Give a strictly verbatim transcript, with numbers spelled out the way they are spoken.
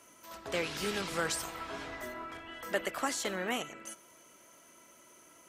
They're universal. But the question remains,